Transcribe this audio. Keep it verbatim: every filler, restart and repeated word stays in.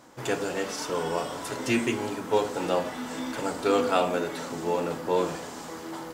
Ik heb daar echt zo wat verdieping in geborgd en dan kan ik doorgaan met het gewone boren.